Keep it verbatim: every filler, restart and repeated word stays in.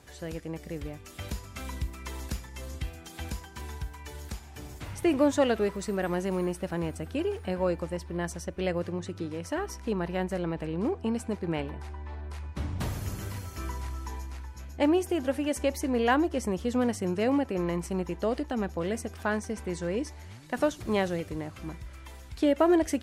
για την ακρίβεια. Στην κονσόλα του ήχου σήμερα μαζί μου είναι η Στεφανία Τσακίρη, εγώ η οικοδέσποινά σας επιλέγω τη μουσική για εσάς και η Μαριάντζελα Μεταλλινού είναι στην επιμέλεια. Εμείς στην Τροφή για Σκέψη μιλάμε και συνεχίζουμε να συνδέουμε την ενσυνειδητότητα με πολλές εκφάνσεις της ζωής, καθώς μια ζωή την έχουμε. Και πάμε να ξεκινήσουμε.